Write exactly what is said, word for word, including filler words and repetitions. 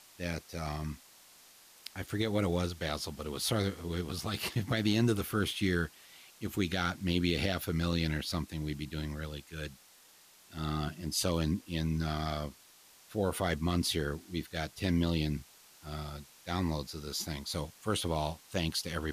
that um, I forget what it was, Basil, but it was sort of, it was like by the end of the first year, if we got maybe a half a million or something, we'd be doing really good. Uh, and so in, in uh, four or five months here, we've got ten million uh, downloads of this thing. So first of all, thanks to everybody